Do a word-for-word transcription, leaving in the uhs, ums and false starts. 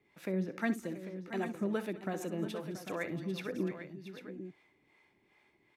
affairs at Princeton and a prolific presidential historian who's written